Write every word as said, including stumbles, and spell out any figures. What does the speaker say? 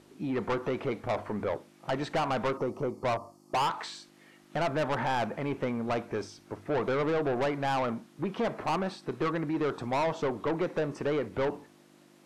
eat a birthday cake puff from Built. I just got my birthday cake puff box, and I've never had anything like this before. They're available right now, and we can't promise that they're going to be there tomorrow, so go get them today at built